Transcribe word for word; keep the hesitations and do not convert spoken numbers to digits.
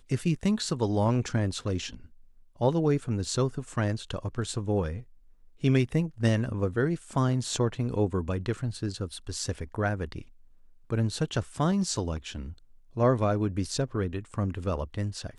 If he thinks of a long translation, all the way from the south of France to Upper Savoy, he may think then of a very fine sorting over by differences of specific gravity. But in such a fine selection, larvae would be separated from developed insects.